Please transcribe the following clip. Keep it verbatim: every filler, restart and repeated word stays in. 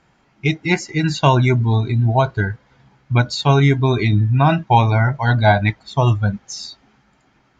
It is insoluble in water, but soluble in nonpolar organic solvents.